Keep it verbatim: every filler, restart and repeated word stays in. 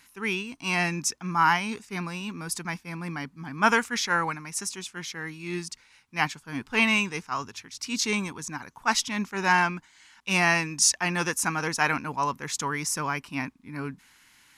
three, and my family, most of my family, my, my mother for sure, one of my sisters for sure, used natural family planning. They followed the church teaching. It was not a question for them. And I know that some others, I don't know all of their stories, so I can't, you know,